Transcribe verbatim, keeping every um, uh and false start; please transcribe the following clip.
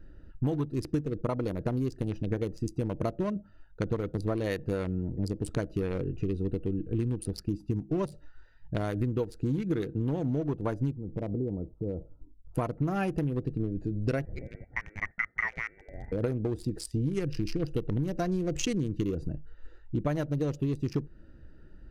могут испытывать проблемы. Там есть, конечно, какая-то система Proton, которая позволяет э, запускать э, через вот эту линуксовский SteamOS э, виндовские игры, но могут возникнуть проблемы с Fortnite, вот этими драконами, Rainbow Six Siege, еще что-то. Мне-то они вообще не интересны. И понятное дело, что есть еще